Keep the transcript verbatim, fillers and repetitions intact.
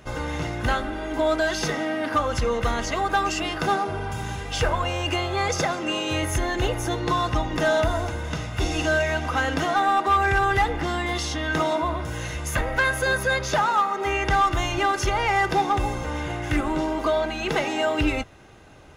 难过的时候就把酒当水喝，抽一根烟想你一次，你怎么懂得？一个人快乐不如两个人失落，三番四次找你都没有结果。如果你没有遇